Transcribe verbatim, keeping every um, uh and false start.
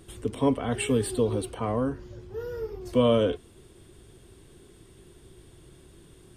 The pump actually still has power, but